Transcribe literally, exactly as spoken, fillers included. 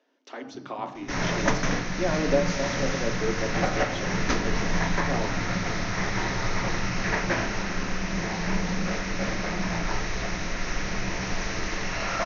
types of coffee. Yeah, I mean, that's, that's one thing I do with that distinction. Um,